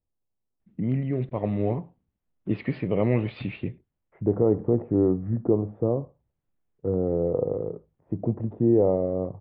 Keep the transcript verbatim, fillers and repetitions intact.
millions par mois, est-ce que c'est vraiment justifié? Je suis d'accord avec toi que vu comme ça, euh, c'est compliqué